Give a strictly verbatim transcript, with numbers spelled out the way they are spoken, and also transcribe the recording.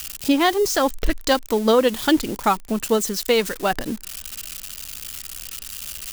He had himself picked up the loaded hunting crop, which was his favorite weapon.